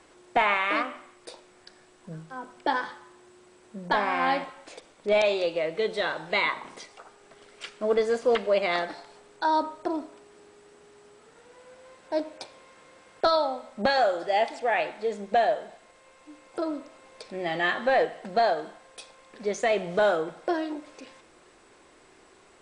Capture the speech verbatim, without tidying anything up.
Bat. A bat. Bat. There you go. Good job. Bat. And what does this little boy have? A bow. A bow. Bow. That's right. Just bow. Boat. No, not boat. Boat. Just say boat. Boat.